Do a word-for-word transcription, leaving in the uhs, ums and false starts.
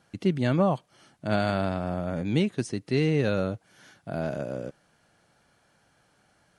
était bien mort, euh, mais que c'était... Euh, euh,